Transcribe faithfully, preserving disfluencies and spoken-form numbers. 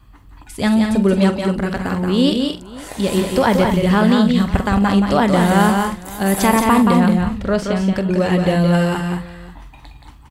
yang sebelumnya aku belum pernah ketahui, yaitu ada tiga hal nih. Yang pertama itu adalah uh, cara pandang, terus yang kedua adalah